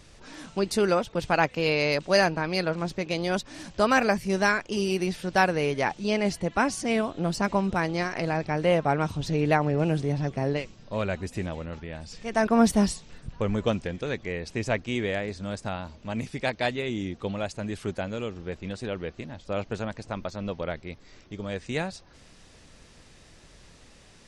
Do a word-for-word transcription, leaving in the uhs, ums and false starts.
muy chulos, pues para que puedan también los más pequeños tomar la ciudad y disfrutar de ella. Y en este paseo nos acompaña el alcalde de Palma, José Aguilá. Muy buenos días, alcalde. Hola, Cristina, buenos días. ¿Qué tal, cómo estás? Pues muy contento de que estéis aquí y veáis, ¿no?, esta magnífica calle y cómo la están disfrutando los vecinos y las vecinas, todas las personas que están pasando por aquí. Y como decías...